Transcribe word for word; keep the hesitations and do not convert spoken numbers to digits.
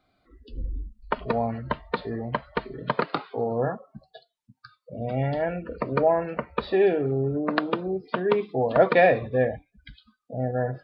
one, two, three, four, and one, two, three, four. Okay, there. And then